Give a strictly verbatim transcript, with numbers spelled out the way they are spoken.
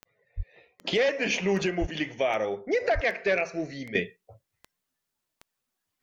Kiedyś ludzie mówili gwarą, nie tak jak teraz mówimy.